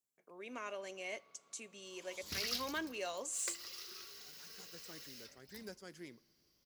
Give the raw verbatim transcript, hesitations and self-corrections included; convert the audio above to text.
remodeling it to be like a tiny home on wheels. Oh my God, that's my dream, that's my dream, that's my dream.